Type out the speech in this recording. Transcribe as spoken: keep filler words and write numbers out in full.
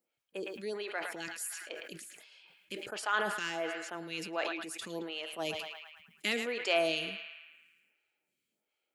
it really reflects, it, it personifies in some ways what you just told me. It's like every day